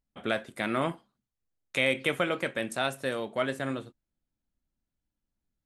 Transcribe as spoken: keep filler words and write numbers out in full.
plática, ¿no? ¿Qué, qué fue lo que pensaste o cuáles eran los...